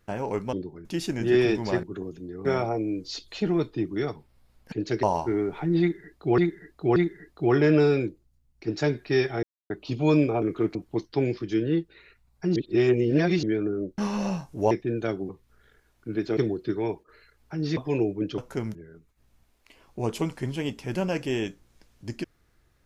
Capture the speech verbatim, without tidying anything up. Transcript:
나요? 얼마 정도 걸려? 뛰시는지 예, 제 궁금한. 구르거든요. 제가 한 십 킬로미터 뛰고요. 괜찮게 아, 그 한시 원 원 원래는 괜찮게 아, 기본 한 그 보통 수준이 한 예, 이야기시면은 와, 뛴다고. 근데 저게 못 뛰고 한 십 분 오 분 정도. 그만큼, 걸려요. 와, 전 굉장히 대단하게 느껴.